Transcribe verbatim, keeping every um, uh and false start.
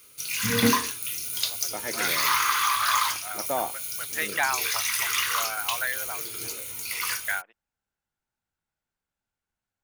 ก็ให้คะแนนแล้วก็เหมือนเพลงกาวของตัวเอาไลเออร์เราเพลงกาว